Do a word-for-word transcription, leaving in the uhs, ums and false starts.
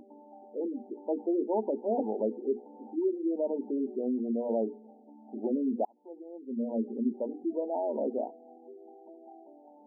And like it's almost like terrible. Like if you and you about these games and they're like winning basketball games and they're like in seventy right now, like that.